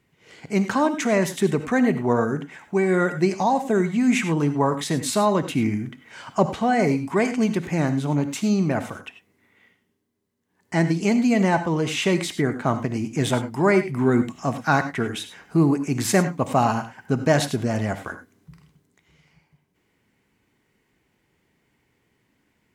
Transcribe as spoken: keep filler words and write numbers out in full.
In contrast to the printed word, where the author usually works in solitude, a play greatly depends on a team effort. And the Indianapolis Shakespeare Company is a great group of actors who exemplify the best of that effort.